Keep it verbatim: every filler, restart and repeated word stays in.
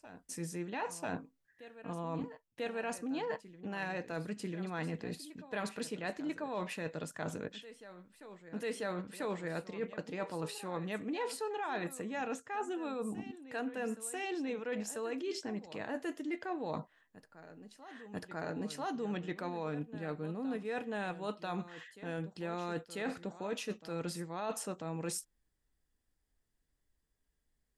и заявляться. Первый раз мне, Первый раз мне на это обратили внимание, то есть прям спросили, а ты для кого вообще это рассказываешь? Ну, то есть я все уже, ну, то есть я все уже отреп, отрепала, все, мне, мне все нравится, я рассказываю, контент цельный, вроде все логично, они такие, а это для кого? Я такая, начала думать, я такая, для, начала кого? думать для кого? Наверное, я говорю, ну, наверное, вот там для тех, кто хочет развиваться, там, расти.